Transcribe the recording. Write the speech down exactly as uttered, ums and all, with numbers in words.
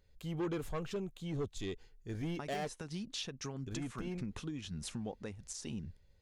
কিবোর্ডের ফাংশন কি হচ্ছে react. I guess that each had drawn different conclusions from what they had seen.